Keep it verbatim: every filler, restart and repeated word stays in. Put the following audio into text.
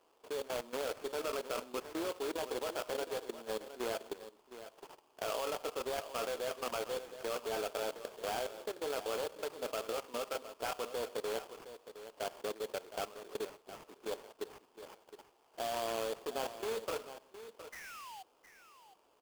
finalmente el motivo pudimos probar apenas ya sin energía. Όλα αυτά το διάστημα βέβαια έχουμε μαζέψει και ό,τι άλλα πράγματα χρειάζεται και να μπορέσουμε να παντρώσουμε όταν κάποτε περιέχουμε τα χέρια τα δικά μας στοιχεία. Στην αρχή